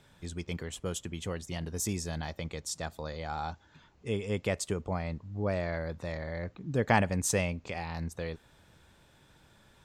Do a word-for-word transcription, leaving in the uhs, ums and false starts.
as we think are supposed to be towards the end of the season, I think it's definitely uh, it, it gets to a point where they're they're kind of in sync and they're